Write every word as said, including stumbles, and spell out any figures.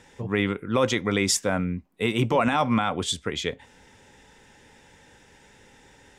Re- Logic released um he brought an album out which was pretty shit.